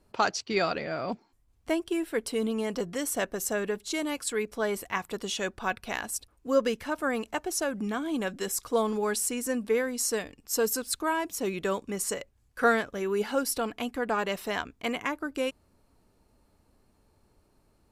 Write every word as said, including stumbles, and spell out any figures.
Potchkey Audio. Thank you for tuning in to this episode of Gen X Replays After the Show podcast. We'll be covering episode nine of this Clone Wars season very soon, so subscribe so you don't miss it. Currently, we host on Anchor dot f m and aggregate